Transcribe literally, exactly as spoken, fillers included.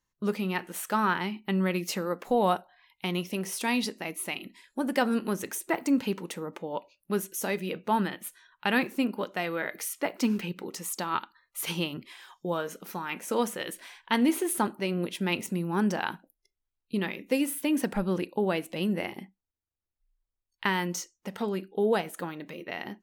looking at the sky and ready to report anything strange that they'd seen. What the government was expecting people to report was Soviet bombers. I don't think what they were expecting people to start seeing was flying saucers. And this is something which makes me wonder, you know, these things have probably always been there. And they're probably always going to be there.